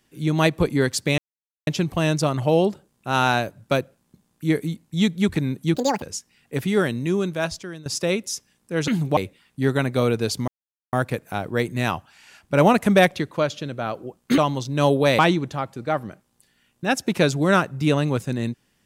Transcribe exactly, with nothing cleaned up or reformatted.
You might put your expansion plans on hold, uh, but you you you can you can deal with this. If you're a new investor in the States, there's a way you're going to go to this market uh, right now. But I want to come back to your question about there's almost no way why you would talk to the government. And that's because we're not dealing with an